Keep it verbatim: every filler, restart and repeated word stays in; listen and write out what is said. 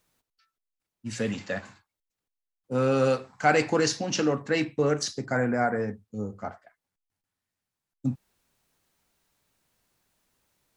diferite, care corespund celor trei părți pe care le are cartea.